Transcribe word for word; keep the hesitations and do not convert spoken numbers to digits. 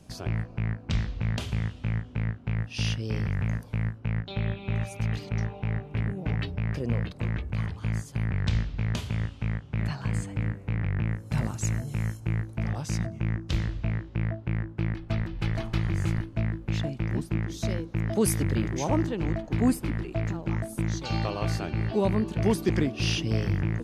cinq. Skyggn. Trenutku. Talasanje. Talasanje. Talasanje. Pusti priču. U ovom trenutku. Pusti priču. Talasanje. Talasanje. U ovom trenutku. Pusti priču. Šetnja.